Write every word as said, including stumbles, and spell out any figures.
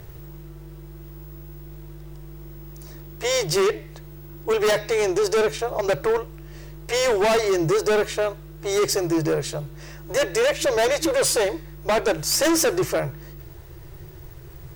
P Z will be acting in this direction on the tool, P Y in this direction, P X in this direction. Their direction magnitude is same, but the cells are different.